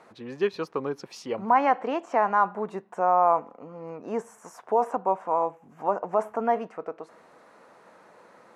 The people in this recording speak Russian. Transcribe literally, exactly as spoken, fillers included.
Везде все становится всем. Моя третья, она будет э, из способов э, восстановить вот эту